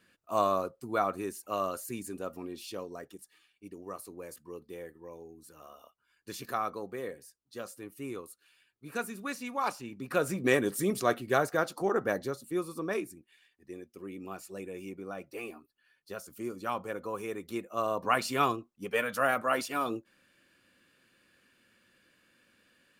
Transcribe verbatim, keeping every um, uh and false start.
uh, throughout his uh, seasons of on his show. Like it's either Russell Westbrook, Derrick Rose, uh, the Chicago Bears, Justin Fields, because he's wishy-washy. Because he, man, it seems like you guys got your quarterback. Justin Fields is amazing. And then three months later, he'd be like, damn, Justin Fields, y'all better go ahead and get uh, Bryce Young. You better draft Bryce Young.